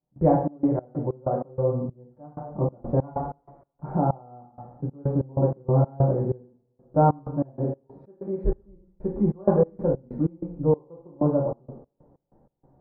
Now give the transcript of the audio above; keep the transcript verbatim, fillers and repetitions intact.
piati vyhrať boj zákonov dneska, alebo včera. A to sme bol taký dohrať, takže tam sme všetky, všetky, všetky zlé veci sa zišli do tohto dvojzápasu.